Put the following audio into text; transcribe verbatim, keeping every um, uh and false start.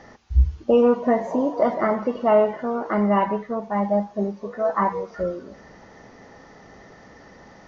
They were perceived as anti-clerical and radical by their political adversaries.